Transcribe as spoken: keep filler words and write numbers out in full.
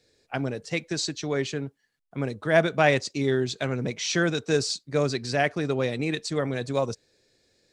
I'm going to take this situation. I'm going to grab it by its ears. I'm going to make sure that this goes exactly the way I need it to. I'm going to do all this.